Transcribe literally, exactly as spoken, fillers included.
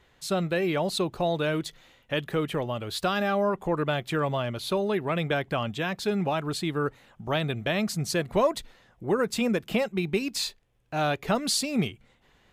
Sunday, he also called out head coach Orlando Steinauer, quarterback Jeremiah Masoli, running back Don Jackson, wide receiver Brandon Banks, and said, quote, "We're a team that can't be beat. Uh, come see me."